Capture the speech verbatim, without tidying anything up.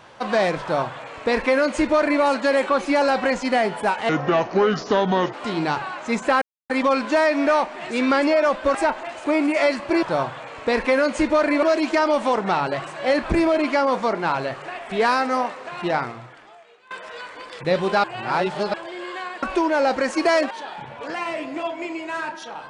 Avverto, perché non si può rivolgere così alla Presidenza. E da questa mattina si sta rivolgendo in maniera opposta, quindi è il primo, perché non si può rivolgere richiamo formale. È il primo richiamo formale. Piano, piano. Deputato, fortuna alla Presidenza. Lei non mi minaccia.